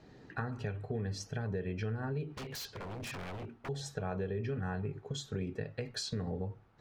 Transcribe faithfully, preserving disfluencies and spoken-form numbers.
Anche alcune strade regionali ex-provinciali o strade regionali costruite ex novo.